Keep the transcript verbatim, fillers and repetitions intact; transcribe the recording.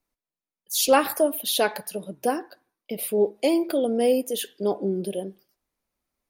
It slachtoffer sakke troch it dak en foel inkelde meters nei ûnderen.